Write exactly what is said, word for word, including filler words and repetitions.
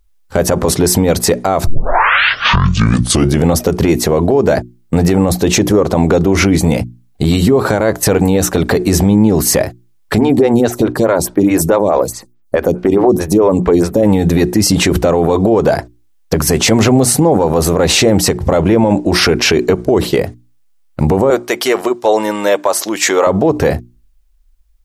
Хотя после смерти автора в тысяча девятьсот девяносто третьего года, на девяносто четвёртом году жизни, ее характер несколько изменился. Книга несколько раз переиздавалась. Этот перевод сделан по изданию две тысячи второго года. Так зачем же мы снова возвращаемся к проблемам ушедшей эпохи? Бывают такие выполненные по случаю работы.